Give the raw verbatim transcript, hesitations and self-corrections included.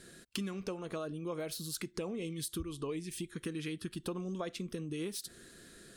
que não estão naquela língua versus os que estão, e aí mistura os dois e fica aquele jeito que todo mundo vai te entender.